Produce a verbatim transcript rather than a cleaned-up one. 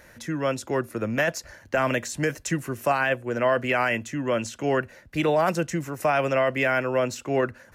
Two runs scored for the Mets. Dominic Smith, two for five with an R B I and two runs scored. Pete Alonso, two for five with an R B I and a run scored.